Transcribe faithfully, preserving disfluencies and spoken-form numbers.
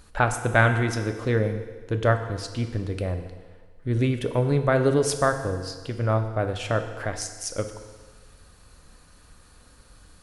Past the boundaries of the clearing, the darkness deepened again, relieved only by little sparkles given off by the sharp crests of